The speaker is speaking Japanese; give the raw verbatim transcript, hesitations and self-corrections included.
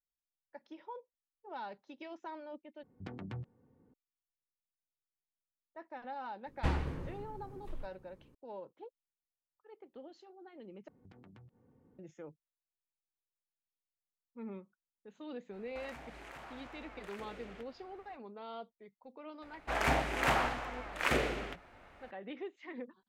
基本は企業さんの受け取りだから、なんか重要なものとかあるから結構、てこれってどうしようもないのにめちゃんですよ。うん。でそうですよねって聞いてるけど、まあでもどうしようもないもんなーって心の中で淡々と思ってて、なんか理不尽、